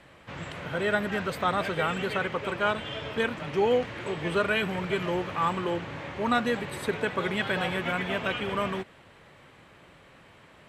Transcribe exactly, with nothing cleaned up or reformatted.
हरे रंग दी दस्तारां सजाणगे सारे पत्रकार। फिर जो गुजर रहे होणगे लोग, आम लोग, उन्हां दे विच सिर ते पगड़ियां पहनाईयां जाणगियां ताकि उन्हां नूं